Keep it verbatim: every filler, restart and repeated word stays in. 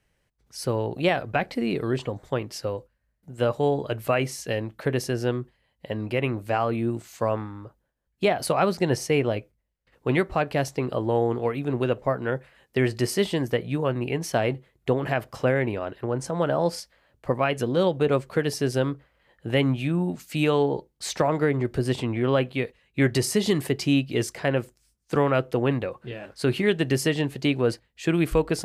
So yeah, back to the original point. So the whole advice and criticism and getting value from, yeah. So I was going to say, like, when you're podcasting alone or even with a partner, there's decisions that you on the inside don't have clarity on. And when someone else provides a little bit of criticism, then you feel stronger in your position. You're like, your, your decision fatigue is kind of thrown out the window. Yeah. So here the decision fatigue was, should we focus